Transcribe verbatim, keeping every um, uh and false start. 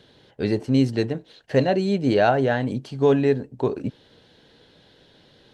Özetini izledim. Fener iyiydi ya. Yani iki goller,